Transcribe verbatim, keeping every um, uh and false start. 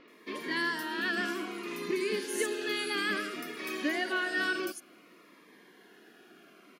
prisionera de balas.